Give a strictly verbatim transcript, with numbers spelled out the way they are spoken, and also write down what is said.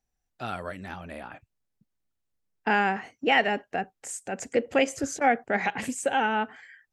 uh, right now in A I? Uh, yeah, that that's that's a good place to start, perhaps. Uh,